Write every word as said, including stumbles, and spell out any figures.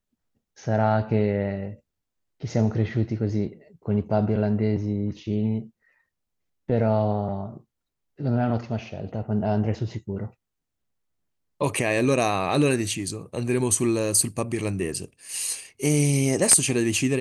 Sarà che, che siamo cresciuti così con i pub irlandesi vicini, però secondo me è un'ottima scelta, and- andrei sul sicuro. Ok, allora, allora è deciso, andremo sul, sul pub irlandese. E adesso c'è da decidere